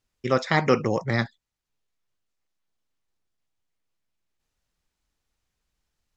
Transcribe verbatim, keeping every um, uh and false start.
มีรสชาติโดดๆไหมครับ